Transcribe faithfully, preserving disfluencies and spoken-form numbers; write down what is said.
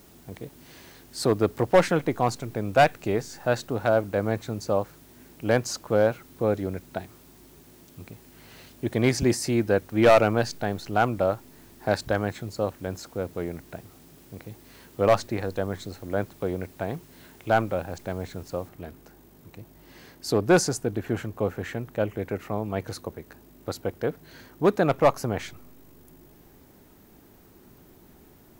Okay. So, the proportionality constant in that case has to have dimensions of length square per unit time. Okay. You can easily see that V R M S times lambda has dimensions of length square per unit time. Okay. Velocity has dimensions of length per unit time, lambda has dimensions of length. Okay. So, this is the diffusion coefficient calculated from a microscopic perspective with an approximation.